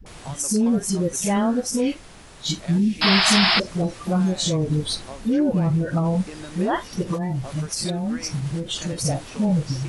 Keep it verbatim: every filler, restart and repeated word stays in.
As soon as you are sound asleep, she unfastened the cloak from her shoulders, threw it on her own, left the ground, and stones and wished herself Kennedy.